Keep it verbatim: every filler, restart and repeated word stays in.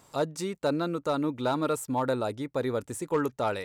ಅಜ್ಜಿ ತನ್ನನ್ನು ತಾನು ಗ್ಲಾಮರಸ್ ಮಾಡೆಲ್ ಆಗಿ ಪರಿವರ್ತಿಸಿಕೊಳ್ಳುತ್ತಾಳೆ.